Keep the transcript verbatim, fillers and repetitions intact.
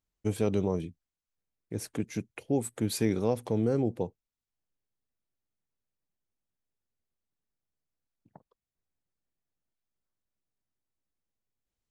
je veux faire de ma vie. Est-ce que tu trouves que c'est grave quand même ou pas?